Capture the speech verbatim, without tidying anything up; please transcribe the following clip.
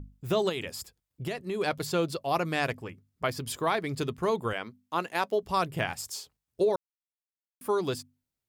The latest. Get new episodes automatically by subscribing to the program on Apple Podcasts or for listen.